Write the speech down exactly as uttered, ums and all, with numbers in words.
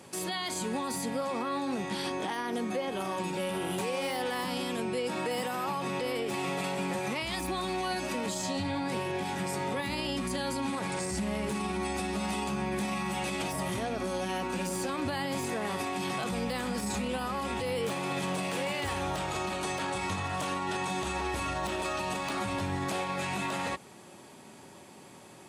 She wants to go home and lie in a bed all day. Yeah, lie in a big bed all day. Her hands won't work the machinery, cause her brain tells them what to say. It's a hell of a life, but it's somebody's right. Up and down the street all day. Yeah.